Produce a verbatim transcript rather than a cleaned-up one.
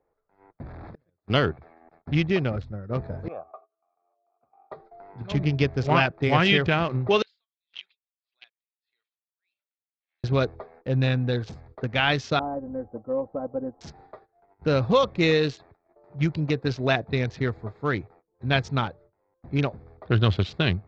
Nerd. You do know it's Nerd, okay. Yeah. But you can get this why, lap dance. Why are you here. doubting? Well, is what, and then there's the guy's side and there's the girl's side, but it's the hook is you can get this lap dance here for free, and that's not, you know. There's no such thing.